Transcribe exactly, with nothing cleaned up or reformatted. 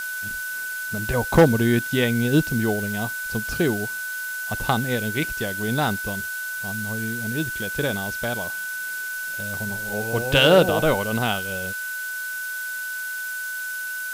Men då kommer det ju ett gäng utomjordingar som tror att han är den riktiga Green Lantern. Han har ju en utklädd till det när han spelar eh, honom. Och, och dödar då den här... Eh,